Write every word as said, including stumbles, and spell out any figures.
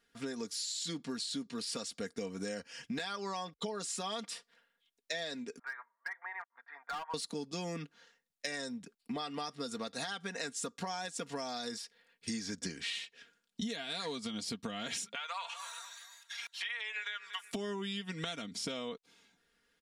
Definitely looks super, super suspect over there. Now we're on Coruscant, and the big meeting between Davos Khuldoon and Mon Mothma is about to happen, and surprise, surprise, he's a douche. Yeah, that wasn't a surprise at all. She hated him before we even met him, so